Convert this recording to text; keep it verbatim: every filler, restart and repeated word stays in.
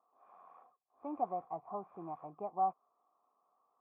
Think of it as hosting at the Get Well